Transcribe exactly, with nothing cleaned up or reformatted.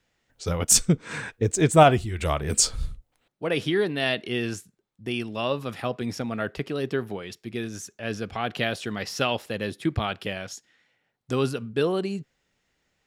So it's it's it's not a huge audience. What I hear in that is the love of helping someone articulate their voice, because as a podcaster myself that has two podcasts, those ability